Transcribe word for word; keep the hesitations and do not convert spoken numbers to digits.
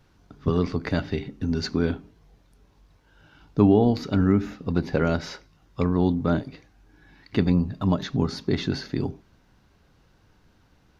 for the little cafe in the square. The walls and roof of the terrace are rolled back, giving a much more spacious feel.